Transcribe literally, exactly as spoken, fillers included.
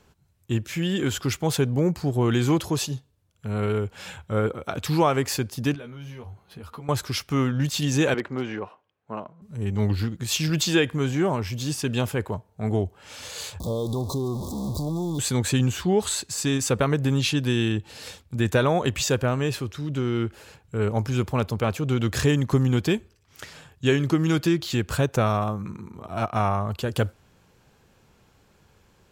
Et puis, ce que je pense être bon pour les autres aussi. Euh, euh, toujours avec cette idée de la mesure. C'est-à-dire comment est-ce que je peux l'utiliser avec mesure. Voilà. Et donc, je, si je l'utilise avec mesure, j'utilise c'est bien fait, quoi, en gros. Euh, donc, euh, pour nous, c'est, donc, c'est une source, c'est, ça permet de dénicher des, des talents, et puis ça permet surtout, de, euh, en plus de prendre la température, de, de créer une communauté. Il y a une communauté qui est prête à... à, à qui a, qui a